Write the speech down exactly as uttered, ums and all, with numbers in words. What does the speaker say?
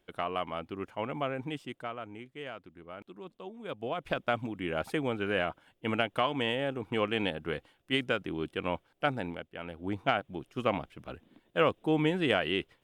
ကာလမှာသူတို့ထောင်ထဲမှာလည်းနှစ်ရှည်ကာလနေခဲ့ရသူတွေပါသူတို့သုံးရဘဝဖြတ်တတ်မှုတွေကစိတ်ဝင်စားစရာအင်မတန်ကောင်းမယ်လို့မျှော်လင့်တဲ့အတွက်ပြည်သက်တွေကိုကျွန်တော်တတ်နိုင်မှပြန်လဲဝေငှဖို့ကြိုးစားမှာဖြစ်ပါတယ်အဲ့တော့ကိုမင်းစရာရေး